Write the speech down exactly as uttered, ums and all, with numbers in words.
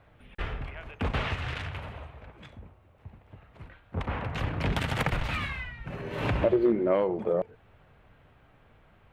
How does he know, bro?